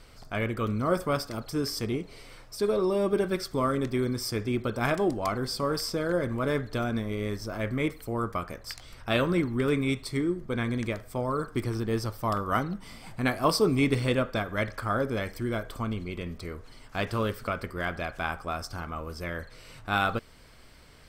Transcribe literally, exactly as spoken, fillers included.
I gotta go northwest up to the city. Still got a little bit of exploring to do in the city, but I have a water source there, and what I've done is I've made four buckets. I only really need two, but I'm going to get four because it is a far run, and I also need to hit up that red car that I threw that twenty meat into. I totally forgot to grab that back last time I was there. Uh, but